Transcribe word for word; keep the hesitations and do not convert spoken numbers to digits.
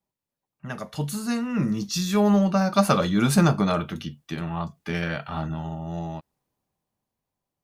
なんか突然日常の穏やかさが許せなくなる時っていうのがあって、あの